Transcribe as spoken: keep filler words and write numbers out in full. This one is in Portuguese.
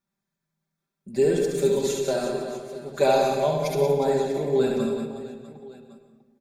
Desde que foi consertado, o carro não mostrou mais o problema.